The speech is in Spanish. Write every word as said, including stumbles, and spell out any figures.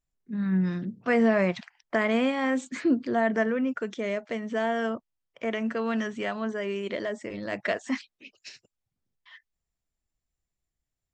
Mm, pues a ver, tareas, la verdad lo único que había pensado era en cómo nos íbamos a dividir el aseo en la casa.